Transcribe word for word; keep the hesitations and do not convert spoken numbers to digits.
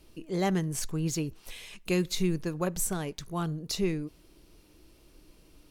lemon squeezy, go to the website one two